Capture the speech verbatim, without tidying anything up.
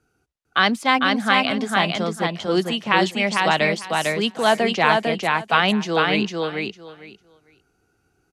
I'm snagging I'm high-end essentials, high like cozy like cashmere, cashmere sweaters, sweaters, sleek leather sleek jackets, jackets, fine jewelry. Fine jewelry.